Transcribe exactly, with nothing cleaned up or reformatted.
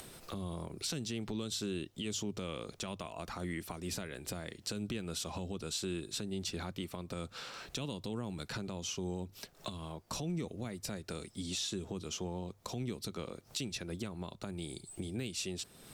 呃，圣经不论是耶稣的教导啊，他与法利赛人在争辩的时候，或者是圣经其他地方的教导，都让我们看到说，呃，空有外在的仪式，或者说空有这个敬虔的样貌，但你你内心